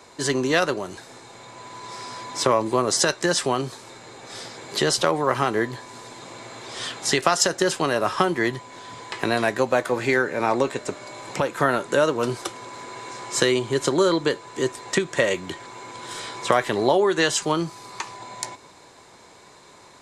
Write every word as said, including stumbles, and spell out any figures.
using the other one. So I'm going to set this one just over one hundred. See, if I set this one at one hundred and then I go back over here and I look at the plate current of the other one, see, it's a little bit, it's too pegged. So I can lower this one